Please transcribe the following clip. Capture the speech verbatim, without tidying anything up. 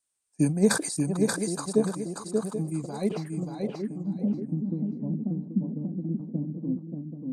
Für mich ist für mich ist inwieweit, inwieweit,